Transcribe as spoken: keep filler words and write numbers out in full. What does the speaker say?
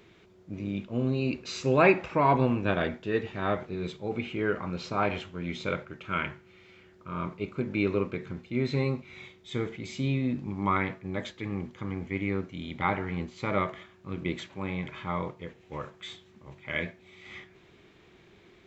The only slight problem that I did have is over here on the side is where you set up your time. Um, it could be a little bit confusing. So if you see my next incoming video, the battery and setup, I'll be explaining how it works, okay?